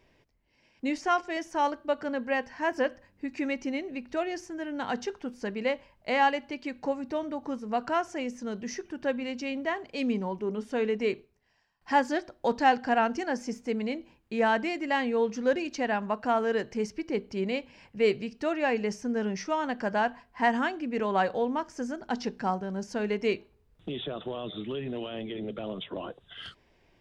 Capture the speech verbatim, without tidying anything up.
New South Wales Sağlık Bakanı Brad Hazzard, hükümetinin Victoria sınırını açık tutsa bile eyaletteki kovid on dokuz vaka sayısını düşük tutabileceğinden emin olduğunu söyledi. Hazzard, otel karantina sisteminin iade edilen yolcuları içeren vakaları tespit ettiğini ve Victoria ile sınırın şu ana kadar herhangi bir olay olmaksızın açık kaldığını söyledi. New South Wales is leading the way in getting the balance right.